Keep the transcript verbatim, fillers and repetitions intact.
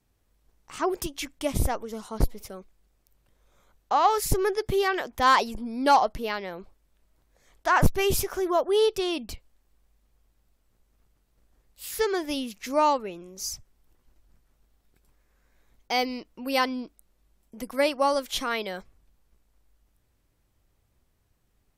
How did you guess that was a hospital? Oh, some of the piano. That is not a piano. That's basically what we did. Some of these drawings. Um, we had the Great Wall of China.